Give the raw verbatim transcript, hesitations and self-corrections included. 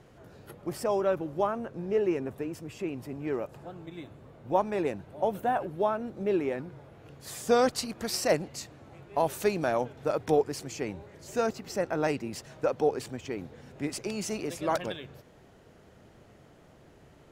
We've sold over one million of these machines in Europe. One million? One million. Oh, of that one million, thirty percent are female that have bought this machine. thirty percent are ladies that have bought this machine. But it's easy, it's lightweight.